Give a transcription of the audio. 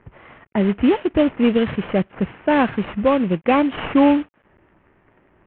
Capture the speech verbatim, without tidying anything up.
אז תהיה יותר סביב רכישת שפה, חשבון, וגם שוב